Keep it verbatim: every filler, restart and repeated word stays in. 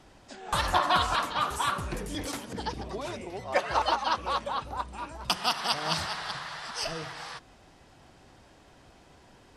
뭐해 너? 아,